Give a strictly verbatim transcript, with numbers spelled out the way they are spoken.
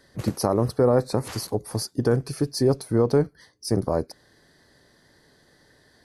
Die Zahlungsbereitschaft des Opfers identifiziert würde, sind weiter